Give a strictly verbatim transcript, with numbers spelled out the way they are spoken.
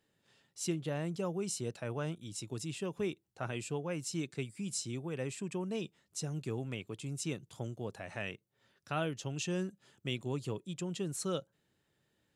显然要威胁台湾以及国际社会。他还说，外界可以预期未来数周内将有美国军舰通过台海。卡尔重申，美国有一中政策，